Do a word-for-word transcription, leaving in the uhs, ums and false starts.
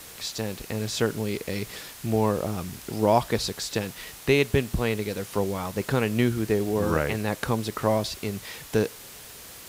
extent and a, certainly a more um, raucous extent. They had been playing together for a while. They kind of knew who they were, right. and that comes across in the